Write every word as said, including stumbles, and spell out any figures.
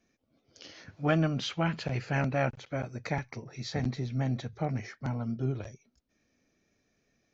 When Mswati found out about the cattle, he sent his men to punish Malambule.